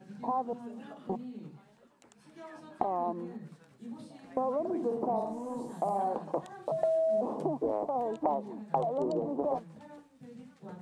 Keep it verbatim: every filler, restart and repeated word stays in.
Um, well, let me just have you, uh, uh, let me just have